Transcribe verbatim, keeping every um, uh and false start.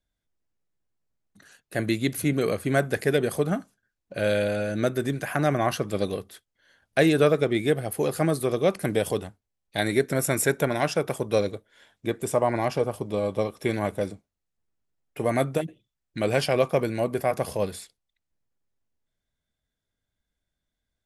كان بيجيب فيه، بيبقى في ماده كده بياخدها. آه، الماده دي امتحانها من عشر درجات. اي درجه بيجيبها فوق الخمس درجات كان بياخدها. يعني جبت مثلا ستة من عشرة تاخد درجة، جبت سبعة من عشرة تاخد درجتين، وهكذا. تبقى مادة ملهاش علاقة بالمواد بتاعتك خالص.